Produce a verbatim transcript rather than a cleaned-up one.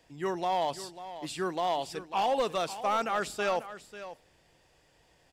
Your loss is your loss. And all of us find ourselves